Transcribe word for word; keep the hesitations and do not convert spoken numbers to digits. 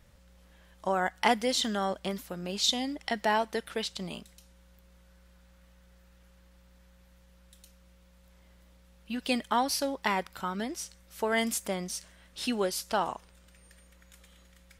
or additional information about the christening. You can also add comments. For instance, he was tall.